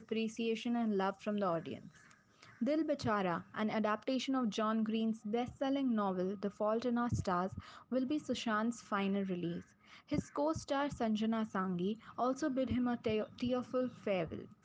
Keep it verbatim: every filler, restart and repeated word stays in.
appreciation and love from the audience. Dil Bechara, an adaptation of John Green's best selling novel The Fault in Our Stars, will be Sushant's final release. His co star Sanjana Sanghi also bid him a te- tearful farewell.